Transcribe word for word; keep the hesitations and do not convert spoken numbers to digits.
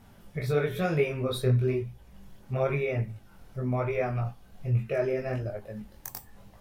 Its original name was simply Maurienne or Mauriana in Italian and Latin.